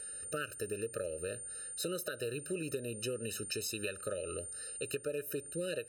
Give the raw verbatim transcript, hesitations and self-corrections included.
Parte delle prove sono state ripulite nei giorni successivi al crollo e che per effettuare